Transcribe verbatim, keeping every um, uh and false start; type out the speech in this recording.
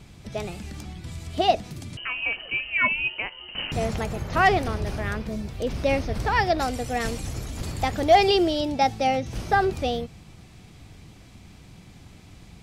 Can I hit? There's like a target on the ground, and if there's a target on the ground, that could only mean that there's something